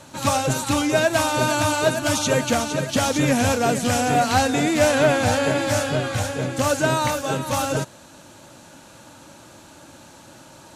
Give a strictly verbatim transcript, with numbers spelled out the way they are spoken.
پس توی رزم شکم شبیه رزم علیه تازه اول فصل